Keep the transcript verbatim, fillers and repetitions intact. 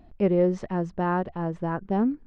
It is as bad as that then?